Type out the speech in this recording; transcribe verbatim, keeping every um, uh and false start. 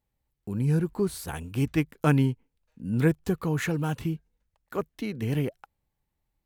उनीहरूको साङ्गीतिक अनि नृत्य कौशलमाथि कति धेरै